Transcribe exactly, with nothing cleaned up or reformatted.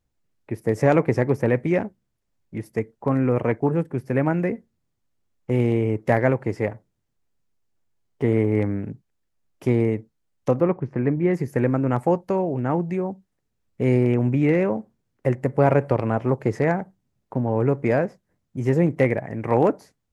Que usted sea lo que sea que usted le pida y usted con los recursos que usted le mande, eh, te haga lo que sea. Que, mm, que todo lo que usted le envíe, si usted le manda una foto, un audio, eh, un video, él te pueda retornar lo que sea, como vos lo pidas. Y si eso integra en robots.